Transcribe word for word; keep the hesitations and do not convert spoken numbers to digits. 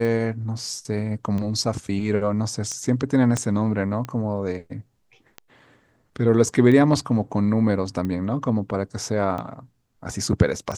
no sé, como un zafiro, no sé, siempre tienen ese nombre, ¿no? Como de, pero lo escribiríamos como con números también, ¿no? Como para que sea así súper espacial.